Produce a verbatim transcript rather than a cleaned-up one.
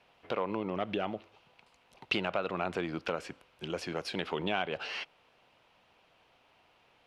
però noi non abbiamo piena padronanza di tutta la, la situazione fognaria.